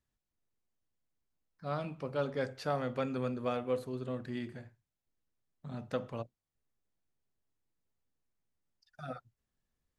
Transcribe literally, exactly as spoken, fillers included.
कान पकड़ के, अच्छा मैं बंद बंद बार बार सोच रहा हूँ, ठीक है। हाँ तब पढ़ा। हाँ